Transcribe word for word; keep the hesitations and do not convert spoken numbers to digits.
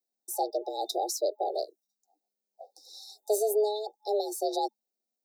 said goodbye to our sweet birdie. This is not a message I